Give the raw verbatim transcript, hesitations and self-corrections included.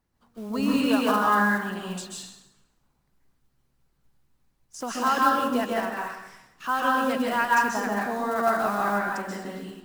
We are an age. So how do we get back? How do we get back to that core of our identity?